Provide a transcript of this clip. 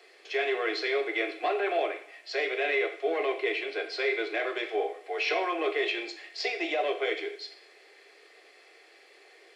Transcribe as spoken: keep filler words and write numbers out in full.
January sale begins Monday morning. Save at any of four locations and save as never before. For showroom locations, see the yellow pages.